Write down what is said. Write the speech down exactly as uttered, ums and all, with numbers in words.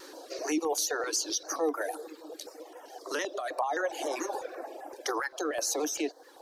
Legal Services Program, led by Byron Haig, Director and Associate